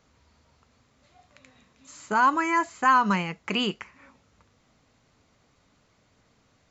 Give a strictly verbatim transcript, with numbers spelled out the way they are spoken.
самая самая крик